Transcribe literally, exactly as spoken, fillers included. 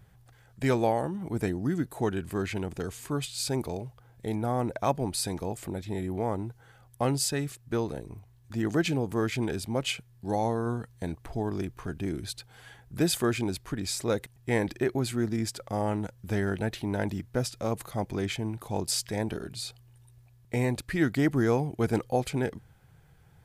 The Alarm, with a re-recorded version of their first single, a non-album single from nineteen eighty-one, Unsafe Building. The original version is much rawer and poorly produced. This version is pretty slick, and it was released on their nineteen ninety Best Of compilation called Standards. And Peter Gabriel with an alternate